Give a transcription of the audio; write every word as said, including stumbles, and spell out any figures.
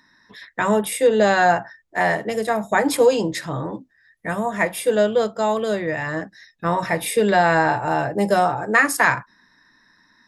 然后去了呃那个叫环球影城，然后还去了乐高乐园，然后还去了呃那个 NASA。